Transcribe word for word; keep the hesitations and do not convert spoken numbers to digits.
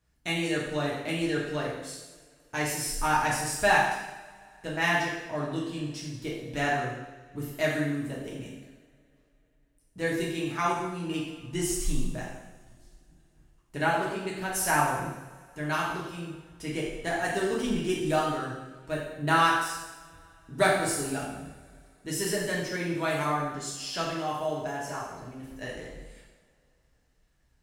any of their play, any of their players. I, sus- I, I suspect the Magic are looking to get better with every move that they make. They're thinking, how do we make this team better? They're not looking to cut salary. They're not looking to get, they're looking to get younger, but not recklessly younger. This isn't them trading Dwight Howard and just shoving off all the bad salaries. I mean, if that,